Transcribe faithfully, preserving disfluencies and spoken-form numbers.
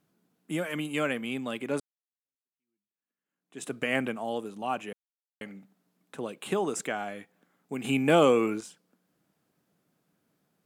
You know, I mean, you know what I mean? Like, it doesn't just abandon all of his logic and to, like, kill this guy when he knows